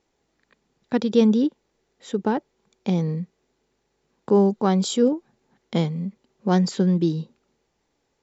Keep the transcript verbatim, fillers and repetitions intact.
Saktiandi Supaat and Goh Guan Siew and Wan Soon Bee